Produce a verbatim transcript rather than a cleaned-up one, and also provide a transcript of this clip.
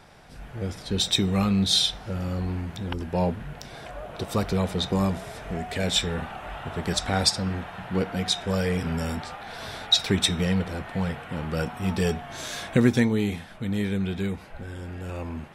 With just two runs, um, you know, the ball deflected off his glove. The catcher, if it gets past him, Whit makes play, and then it's a three two game at that point. Uh, but he did everything we, we needed him to do, and um,